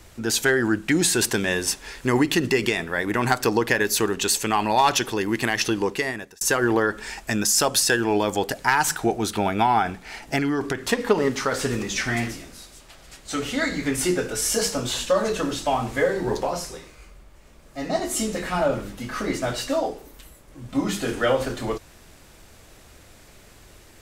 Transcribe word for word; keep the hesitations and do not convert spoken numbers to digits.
this very reduced system is, you know, we can dig in, right? We don't have to look at it sort of just phenomenologically. We can actually look in at the cellular and the subcellular level to ask what was going on. And we were particularly interested in these transients. So here you can see that the system started to respond very robustly. And then it seemed to kind of decrease. Now it's still boosted relative to what